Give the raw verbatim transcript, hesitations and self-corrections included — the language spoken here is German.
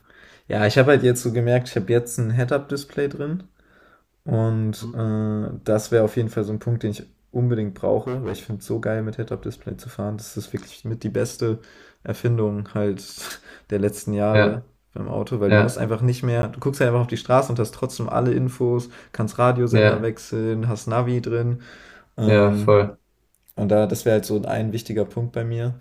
Ja, ich habe halt jetzt so gemerkt, ich habe jetzt ein Head-Up-Display drin und Mhm. äh, das wäre auf jeden Fall so ein Punkt, den ich unbedingt brauche, weil ich finde es so geil, mit Head-Up-Display zu fahren. Das ist wirklich mit die beste Erfindung halt der letzten Jahre Ja, beim Auto, weil du musst ja, einfach nicht mehr, du guckst halt einfach auf die Straße und hast trotzdem alle Infos, kannst Radiosender ja, wechseln, hast Navi drin. ja, Ähm, voll. und da, das wäre halt so ein wichtiger Punkt bei mir.